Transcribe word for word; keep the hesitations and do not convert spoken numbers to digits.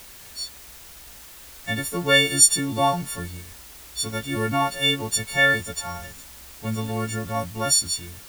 And if the way is too long for you, so that you are not able to carry the tithe, when the Lord your God blesses you,